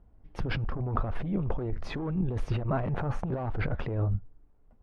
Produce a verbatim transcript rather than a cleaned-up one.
Zwischen Tomographie und Projektion lässt sich am einfachsten grafisch erklären.